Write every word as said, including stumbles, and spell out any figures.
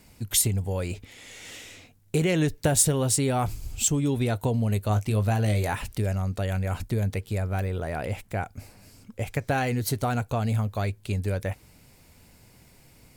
yksin voi edellyttää sellaisia sujuvia kommunikaatiovälejä työnantajan ja työntekijän välillä, ja ehkä, ehkä tämä ei nyt sitten ainakaan ihan kaikkiin työte